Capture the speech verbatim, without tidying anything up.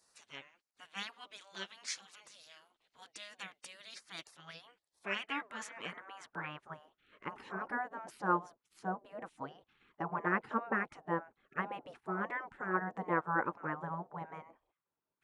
to them that they will be loving children to you, will do their duty faithfully, fight their bosom enemies bravely, and conquer themselves so beautifully that when I come back to them, I may be fonder and prouder than ever of my little women.